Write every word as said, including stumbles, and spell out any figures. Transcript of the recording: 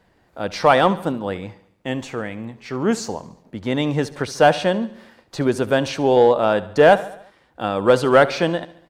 uh, triumphantly entering Jerusalem, beginning his procession to his eventual uh, death, uh, resurrection,